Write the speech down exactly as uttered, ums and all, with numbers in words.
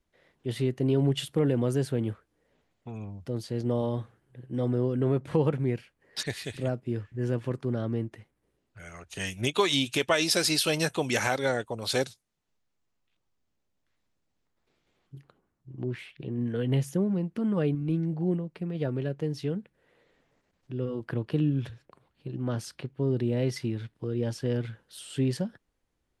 Yo sí he tenido muchos problemas de sueño, Mm. entonces no, no me, no me puedo dormir rápido, desafortunadamente. Ah, ok. Nico, ¿y qué país así sueñas con viajar a conocer? Ush, en, no- en este momento no hay ninguno que me llame la atención. Lo, creo que el, el más que podría decir podría ser Suiza.